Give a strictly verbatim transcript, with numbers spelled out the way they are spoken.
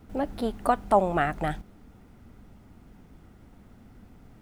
เมื่อกี้ก็ตรงมาร์กนะ